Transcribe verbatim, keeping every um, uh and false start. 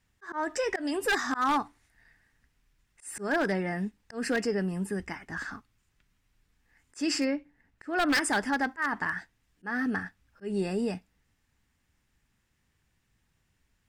好，这个名字好。所有的人都说这个名字改得好。其实除了马小跳的爸爸妈妈和爷爷，